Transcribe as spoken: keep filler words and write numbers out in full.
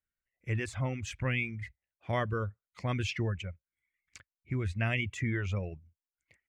at his home Springs Harbor, Columbus, Georgia. He was ninety-two years old.